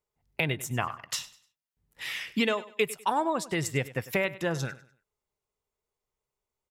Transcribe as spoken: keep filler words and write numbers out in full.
and it's not. You know, it's almost as if the Fed doesn't